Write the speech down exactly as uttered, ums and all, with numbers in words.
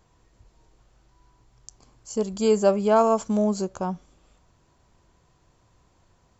сергей завьялов музыка